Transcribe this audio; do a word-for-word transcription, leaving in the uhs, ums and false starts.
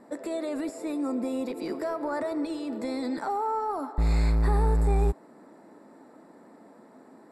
Look at every single need. If you got what I need, then oh, I'll take